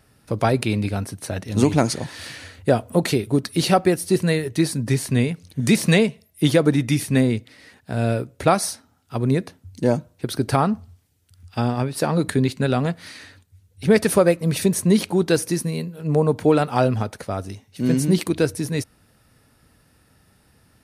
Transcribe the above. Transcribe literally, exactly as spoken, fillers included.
vorbeigehen die ganze Zeit irgendwie. So klang's auch. Ja, okay, gut. Ich habe jetzt Disney, Disney, Disney, Disney. Ich habe die Disney äh, Plus abonniert. Ja. Ich habe es getan. Äh, habe ich es ja angekündigt, ne, lange. Ich möchte vorwegnehmen, ich finde es nicht gut, dass Disney ein Monopol an allem hat, quasi. Ich finde es mhm. nicht gut, dass Disney